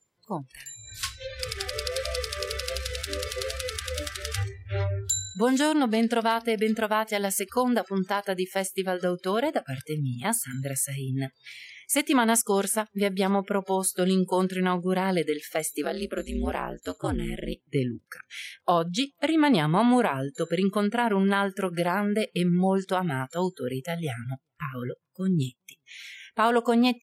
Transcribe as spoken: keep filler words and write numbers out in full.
Conta. Buongiorno, bentrovate e bentrovati alla seconda puntata di Festival d'autore da parte mia, Sandra Sahin. Settimana scorsa vi abbiamo proposto l'incontro inaugurale del Festival Libro di Muralto con Henry De Luca. Oggi rimaniamo a Muralto per incontrare un altro grande e molto amato autore italiano, Paolo Cognetti. Paolo Cognetti